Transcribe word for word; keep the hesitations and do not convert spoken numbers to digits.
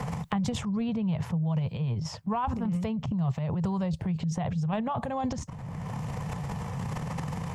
and just reading it for what it is, rather than mm-hmm. thinking of it with all those preconceptions of I'm not going to understand